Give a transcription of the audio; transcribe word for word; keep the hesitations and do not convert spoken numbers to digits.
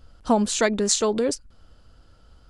Holmes shrugged his shoulders.